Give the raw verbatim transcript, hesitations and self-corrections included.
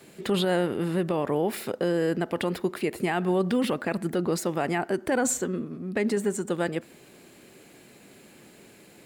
W turze wyborów na początku kwietnia było dużo kart do głosowania. Teraz będzie zdecydowanie